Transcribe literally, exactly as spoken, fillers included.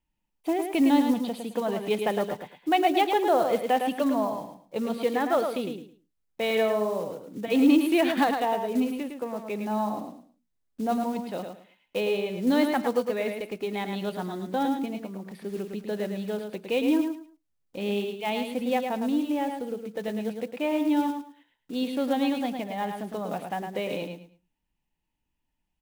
Sabes que no es mucho así como de fiesta loca. Bueno, ya cuando está así como emocionado, sí, pero de inicio, acá, de inicio es como que no, no mucho. Eh, no es tampoco que ves que tiene amigos a montón, tiene como que su grupito de amigos pequeño, eh, y de ahí sería familia, su grupito de amigos pequeño, y sus amigos en general son como bastante